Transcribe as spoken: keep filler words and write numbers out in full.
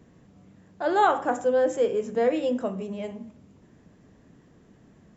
a lot of customers said it's very inconvenient